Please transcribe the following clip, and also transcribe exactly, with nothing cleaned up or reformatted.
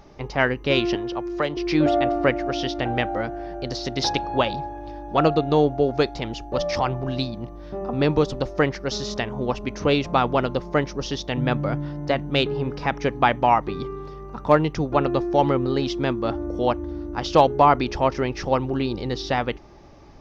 interrogations of French Jews and French resistance members in a sadistic way. One of the notable victims was Jean Moulin, a member of the French resistance who was betrayed by one of the French resistance members that made him captured by Barbie. According to one of the former militia members, quote, "I saw Barbie torturing Jean Moulin in a savage